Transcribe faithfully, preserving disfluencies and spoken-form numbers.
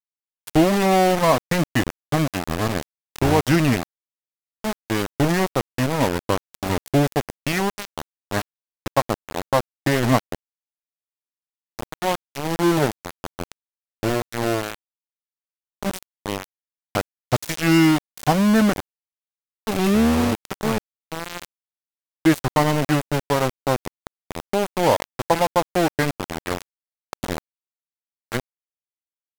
創業がせんきゅうひゃくさんじゅうななねん、しょうわじゅうにねん、えー、創業者っていうのが私の曽祖父、ひいおじいさんですね。高崎渡っていました。それはじゅうねんですね。創業、はい、はちじゅうさんねんめです。えー、で、魚の業種からスタート。当初は高俣商店という業種。